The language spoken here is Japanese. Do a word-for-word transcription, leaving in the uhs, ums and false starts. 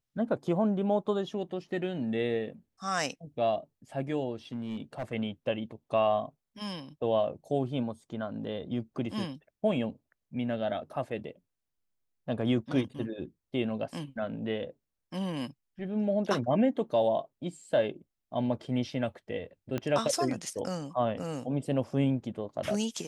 なんか基本リモートで仕事してるんで、はい。なんか作業しにカフェに行ったりとか、うん。あとはコーヒーも好きなんで、ゆっくりする。うん。本読みながらカフェで、なんかゆっくりうん。うん。するっていうのが好きうん。なんで、うん。自分も本当あ、に豆とかは一切あんま気にしなくて、どちらあ、かとそうなんです。ういうと、ん。はい、うん。お店の雰囲気とかだ雰囲気